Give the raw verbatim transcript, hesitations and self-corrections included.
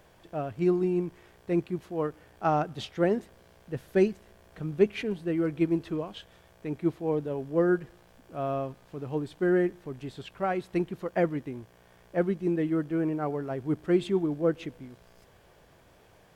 uh, healing. Thank you for uh, the strength, the faith, convictions that you are giving to us. Thank you for the Word, uh, for the Holy Spirit, for Jesus Christ. Thank you for everything, everything that you're doing in our life. We praise you, we worship you.